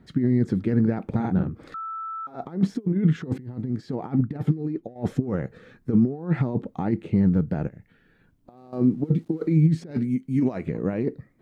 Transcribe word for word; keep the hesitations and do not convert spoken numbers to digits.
experience of getting that platinum. Uh, I'm still new to trophy hunting, so I'm definitely all for it. The more help I can, the better. Um, what, what you said, you, you like it, right?